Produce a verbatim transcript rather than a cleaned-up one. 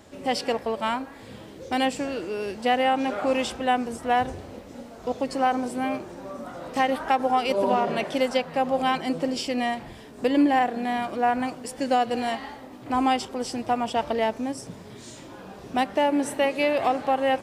tashkil qilgan. Mana shu jarayonni ko'rish bilan bizlar o'quvchilarimizning tarixga bo'lgan e'tiborini, kelajakka bo'lgan intilishini, bilimlarini, ularning iste'dodini namoyish qilishini tomosha qilyapmiz. Maktabimizdagi olib borayotgan